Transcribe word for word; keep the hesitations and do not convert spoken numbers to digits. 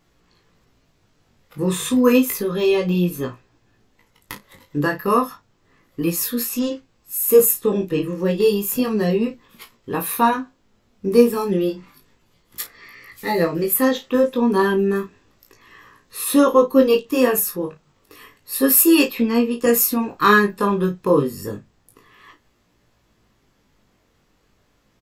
Vos souhaits se réalisent. D'accord? Les soucis s'estompent. Et vous voyez ici, on a eu la fin des ennuis. Alors, message de ton âme. Se reconnecter à soi. Ceci est une invitation à un temps de pause.